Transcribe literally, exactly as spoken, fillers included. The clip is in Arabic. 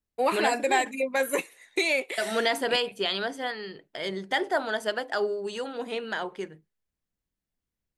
واحنا عندنا مناسبات. قاعدين بس. طب مناسبات يعني مثلا التالتة مناسبات او يوم مهم او كده.